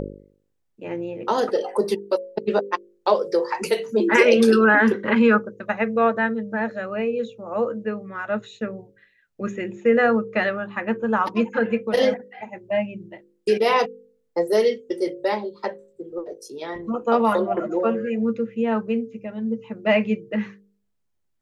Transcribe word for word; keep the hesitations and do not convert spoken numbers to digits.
يعني اه ده كنت بتفكري بقى عقد وحاجات من دي اكيد. ايوه ايوه كنت بحب اقعد اعمل بقى غوايش وعقد ومعرفش و... وسلسله والكلام والحاجات العبيطه دي كلها كنت بحبها جدا. دي لعبة ما زالت بتتباع لحد دلوقتي، يعني اه طبعا، الأطفال والاطفال كلهم. بيموتوا فيها وبنتي كمان بتحبها جدا.